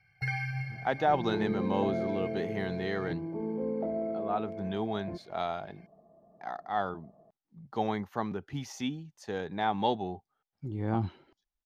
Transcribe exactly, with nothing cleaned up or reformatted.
I dabble in M M Os a little bit here and there, and a lot of the new ones uh, are, are going from the P C to now mobile. Yeah.